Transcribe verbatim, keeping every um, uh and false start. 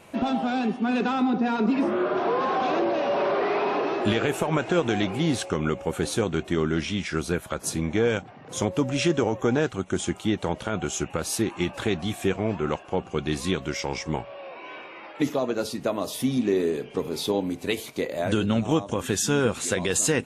Les réformateurs de l'Église, comme le professeur de théologie Joseph Ratzinger, sont obligés de reconnaître que ce qui est en train de se passer est très différent de leur propre désir de changement. De nombreux professeurs s'agaçaient